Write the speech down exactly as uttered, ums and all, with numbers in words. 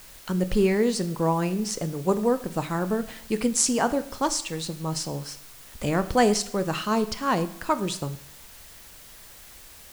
On the piers and groins and the woodwork of the harbor, you can see other clusters of mussels. They are placed where the high tide covers them.